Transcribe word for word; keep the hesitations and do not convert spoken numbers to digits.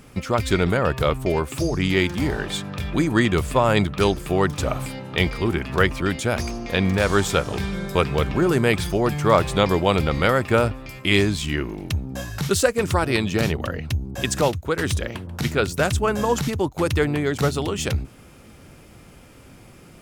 Trucks in America for forty-eight years. We redefined built Ford tough, included breakthrough tech, and never settled. But what really makes Ford trucks number one in America is you. The second Friday in January, it's called Quitter's Day because that's when most people quit their New Year's resolution.